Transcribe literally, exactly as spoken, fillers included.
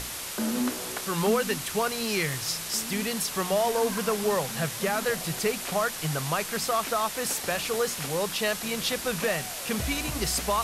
For more than twenty years, students from all over the world have gathered to take part in the Microsoft Office Specialist World Championship event, competing to spot